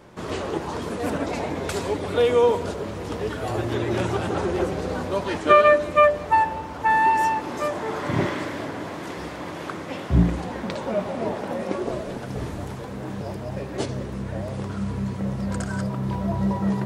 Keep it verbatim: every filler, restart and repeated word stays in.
Prego. Nog iets verder.